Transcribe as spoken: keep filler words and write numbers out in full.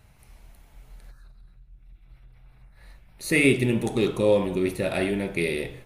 Sí, tiene un poco de cómico, ¿viste? Hay una que